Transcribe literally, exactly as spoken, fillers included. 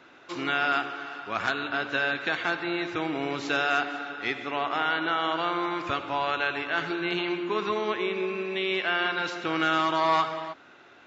وهل أتاك حديث موسى إذ رأى نارا فقال لأهلهم كثوا إني آنست نارا